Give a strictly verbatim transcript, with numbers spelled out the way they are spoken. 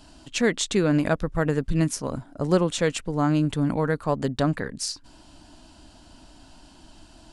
A church, too, on the upper part of the peninsula, a little church belonging to an order called the Dunkards.